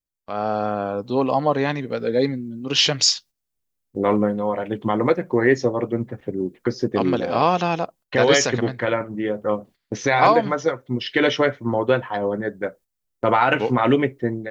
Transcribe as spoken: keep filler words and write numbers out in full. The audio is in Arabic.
فضوء القمر يعني بيبقى ده جاي من من نور الشمس. الله ينور عليك، معلوماتك كويسة برضو انت في ال- في قصة اما لا- اه لا لا دارسها الكواكب كمان. والكلام ديت. اه بس عندك اه مثلا مشكلة شوية في موضوع الحيوانات ده. طب عارف بق- معلومة ان